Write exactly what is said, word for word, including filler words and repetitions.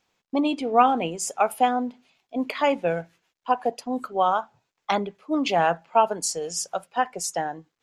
Many Duranis are found in Khyber Pakhtunkhwa and Punjab provinces of Pakistan.